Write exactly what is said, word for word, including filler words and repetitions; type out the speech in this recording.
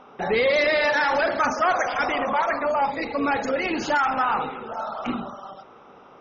وارفع صوتك حبيبي، بارك الله فيكم ماجورين ان شاء الله.